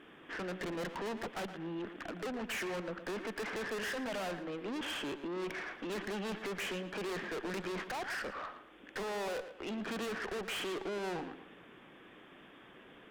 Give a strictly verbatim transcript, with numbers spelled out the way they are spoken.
что, например, клуб АГИ, дом ученых, то есть это все совершенно разные вещи, и если есть общие интересы у людей старших, то интерес общий у